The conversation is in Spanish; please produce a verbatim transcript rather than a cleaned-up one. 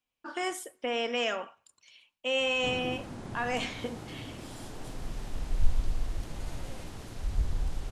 Entonces te leo. Eh, a ver.